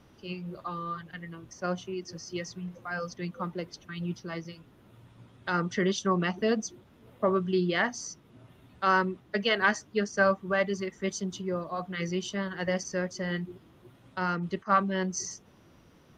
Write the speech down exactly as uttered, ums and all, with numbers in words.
working on, I don't know, Excel sheets or C S V files, doing complex join, utilizing um, traditional methods? Probably yes. Um, again, ask yourself, where does it fit into your organization? Are there certain um, departments